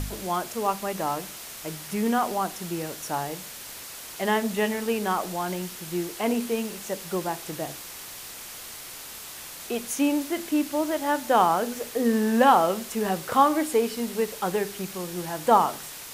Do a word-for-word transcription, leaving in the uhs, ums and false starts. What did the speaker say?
I want to walk my dog. I do not want to be outside. And I'm generally not wanting to do anything except go back to bed. It seems that people that have dogs love to have conversations with other people who have dogs.